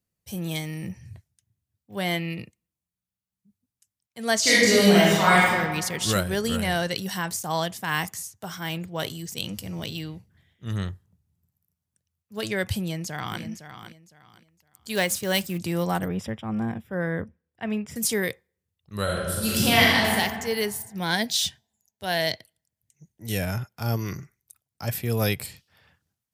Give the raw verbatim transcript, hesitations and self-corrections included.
opinion when, unless you're doing like hardcore research, right, to really right. know that you have solid facts behind what you think and what you, mm-hmm. what your opinions are on. Opinions are on. Do you guys feel like you do a lot of research on that? For, I mean, since you're, right, you can't affect it as much, but yeah, um, I feel like